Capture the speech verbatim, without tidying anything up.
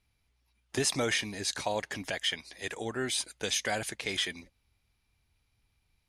This motion is called convection; it orders the stratification.